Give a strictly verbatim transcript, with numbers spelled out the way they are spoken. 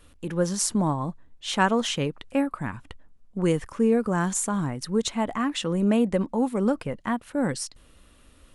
It was a small, shuttle-shaped aircraft, with clear glass sides which had actually made them overlook it at first.